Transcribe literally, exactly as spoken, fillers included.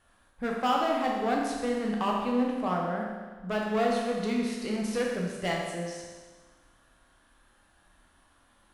Her father had once been an opulent farmer, but was reduced in circumstances.